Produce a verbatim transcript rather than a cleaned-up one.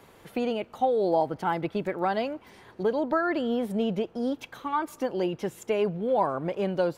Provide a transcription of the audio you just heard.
feeding it coal all the time to keep it running. Little birdies need to eat constantly to stay warm in those